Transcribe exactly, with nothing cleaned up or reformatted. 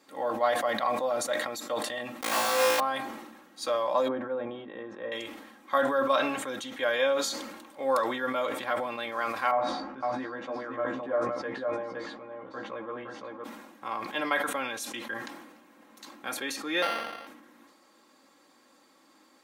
or Wi-Fi dongle, as that comes built in on Wi-Fi. So all you would really need is a hardware button for the G P I Os, or a Wii remote if you have one laying around the house. This is the original Wii remote in two thousand six when they was originally released, um, and a microphone and a speaker. That's basically it.